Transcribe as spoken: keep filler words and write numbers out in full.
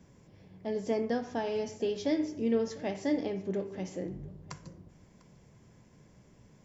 Alexandra Fire Station Eunos Crescent and Buroh Crescent